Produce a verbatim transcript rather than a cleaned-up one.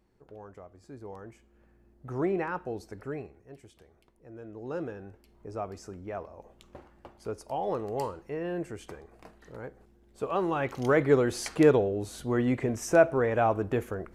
Orange, obviously, is orange. Green apple's the green, interesting. And then the lemon is obviously yellow. So it's all in one, interesting, all right? So unlike regular Skittles, where you can separate out the different